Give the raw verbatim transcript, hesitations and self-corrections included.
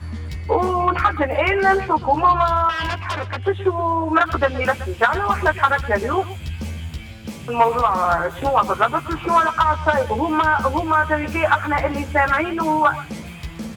وتحدى الآن الحكومة ما تحركتش وما قدم ملف بتاعنا واحنا تحركنا اليوم. الموضوع شنو بالضبط وشنو اللي قاعد صاير؟ هما هما احنا اللي سامعين